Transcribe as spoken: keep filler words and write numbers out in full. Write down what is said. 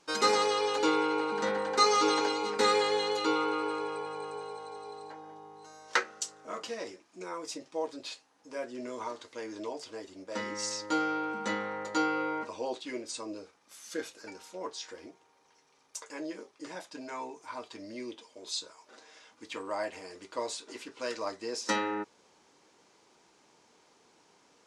Okay, now it's important that you know how to play with an alternating bass. The whole tune is on the fifth and the fourth string, and you, you have to know how to mute also with your right hand, because if you play it like this,